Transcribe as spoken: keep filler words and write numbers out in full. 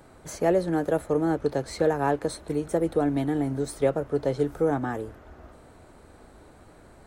Comercial és una altra forma de protecció legal que s'utilitza habitualment en la indústria per protegir el programari.